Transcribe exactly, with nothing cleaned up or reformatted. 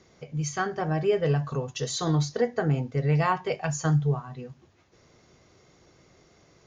di Santa Maria della Croce sono strettamente legate al santuario.